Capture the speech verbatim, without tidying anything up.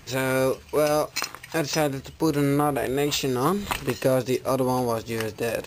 So, well, I decided to put another ignition on because the other one was just dead.